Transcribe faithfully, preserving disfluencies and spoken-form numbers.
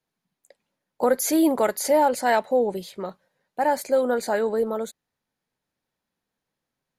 Kord siin, kord seal sajab hoovihma, pärastlõunal sajuvõimalus